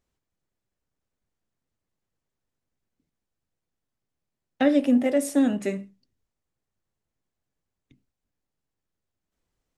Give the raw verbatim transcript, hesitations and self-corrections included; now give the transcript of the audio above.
Oye, qué interesante.